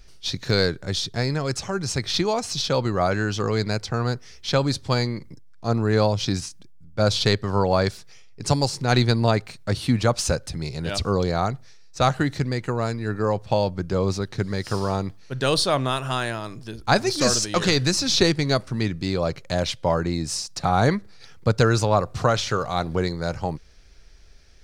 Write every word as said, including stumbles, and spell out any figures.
She could. I, I, you know, it's hard to say. She lost to Shelby Rogers early in that tournament. Shelby's playing unreal. She's best shape of her life. It's almost not even like a huge upset to me, and yeah. it's early on. Zachary could make a run. Your girl, Paula Badoza, could make a run. Badoza, I'm not high on the, I think the start this, of the year. Okay, this is shaping up for me to be like Ash Barty's time, but there is a lot of pressure on winning that home.